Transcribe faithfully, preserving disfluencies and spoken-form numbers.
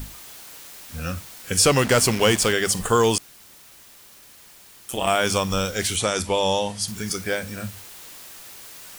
You know? And some have got some weights, like I got some curls, flies on the exercise ball, some things like that, you know?